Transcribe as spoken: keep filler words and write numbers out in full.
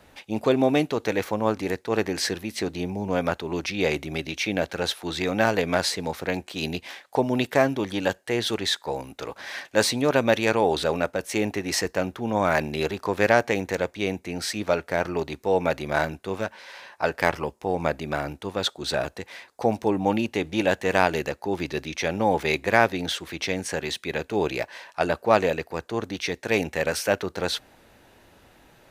In quel momento telefonò al direttore del servizio di immunoematologia e di medicina trasfusionale Massimo Franchini, comunicandogli l'atteso riscontro. La signora Maria Rosa, una paziente di settantuno anni, ricoverata in terapia intensiva al Carlo di Poma di Mantova, al Carlo Poma di Mantova, scusate, con polmonite bilaterale da covid diciannove e grave insufficienza respiratoria, alla quale alle quattordici e trenta era stato trasferito